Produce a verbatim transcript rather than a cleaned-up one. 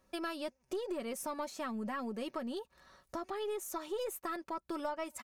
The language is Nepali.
मा यति धेरै समस्या हुँदा हुँदै पनि तपाईले सही स्थान पत्तो लगाइ